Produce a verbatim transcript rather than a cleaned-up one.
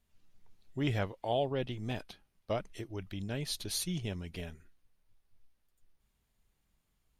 We have already met, but it would be nice to see him again.